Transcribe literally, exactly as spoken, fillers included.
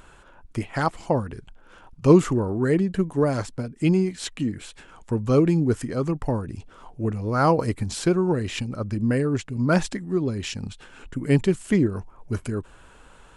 The half-hearted, those who are ready to grasp at any excuse for voting with the other party, would allow a consideration of the mayor's domestic relations to interfere with their